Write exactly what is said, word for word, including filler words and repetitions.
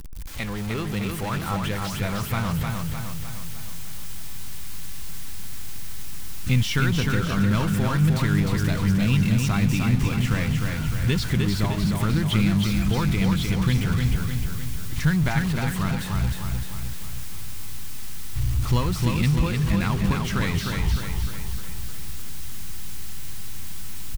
and remove any foreign objects that are found. Ensure that there are no foreign materials that remain inside the input tray. This could result in further jams or damage the printer. Turn back to the front. Close the input and output trays.